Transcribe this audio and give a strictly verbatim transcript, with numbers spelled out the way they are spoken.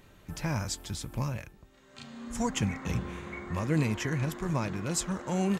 task to supply it. Fortunately, Mother Nature has provided us her own